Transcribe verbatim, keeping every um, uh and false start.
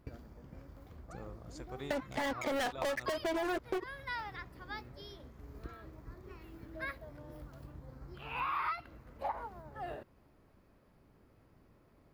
তো আশা করি